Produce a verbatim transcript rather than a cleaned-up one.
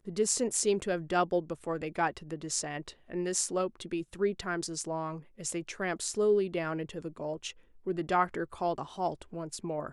The distance seemed to have doubled before they got to the descent, and this slope to be three times as long as they tramped slowly down into the gulch, where the doctor called a halt once more.